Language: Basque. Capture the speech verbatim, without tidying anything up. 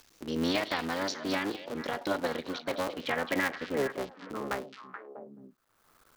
bi mila hamazazpian kontratua berrikusteko itxaropena hartu dute, nonbait.